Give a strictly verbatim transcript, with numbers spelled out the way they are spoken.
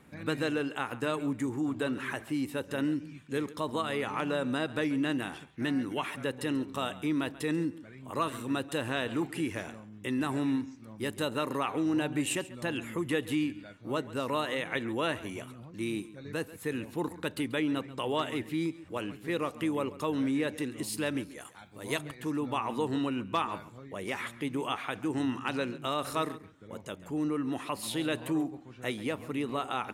بذل الأعداء جهوداً حثيثة للقضاء على ما بيننا من وحدة قائمة رغم تهالكها. إنهم يتذرعون بشتى الحجج والذرائع الواهية لبث الفرقة بين الطوائف والفرق والقوميات الإسلامية، ويقتل بعضهم البعض ويحقد أحدهم على الآخر، وتكون المحصلة أن يفرض أعداء